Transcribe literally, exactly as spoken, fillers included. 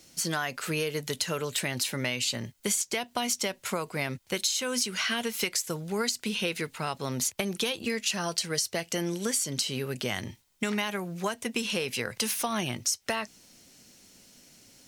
and I created the Total Transformation, the step-by-step program that shows you how to fix the worst behavior problems and get your child to respect and listen to you again. No matter what the behavior, defiance, back...